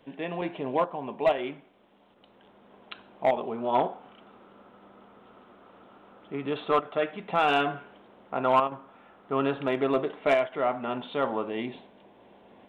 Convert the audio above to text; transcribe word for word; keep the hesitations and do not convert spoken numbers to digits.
Then we can work on the blade all that we want. So you just sort of take your time. I know I'm doing this maybe a little bit faster. I've done several of these.